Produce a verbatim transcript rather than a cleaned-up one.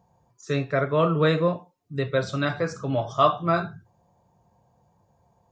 Se encargó luego de personajes como Hawkman,